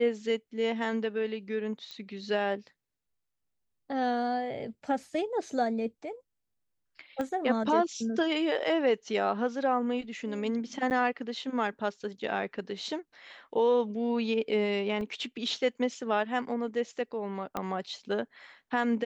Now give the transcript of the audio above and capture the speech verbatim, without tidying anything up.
lezzetli hem de böyle görüntüsü güzel. Ee, pastayı nasıl hallettin? Hazır mı Ya alacaksınız? pastayı evet ya hazır almayı düşündüm. Benim bir tane arkadaşım var, pastacı arkadaşım. O bu ye- e, yani küçük bir işletmesi var. Hem ona destek olma amaçlı hem